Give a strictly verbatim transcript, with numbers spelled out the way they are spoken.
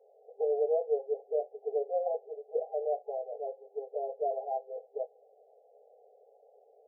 or whatever of this stuff, because I don't want you to get hung up on it, like you think, oh, I've got to have this stuff.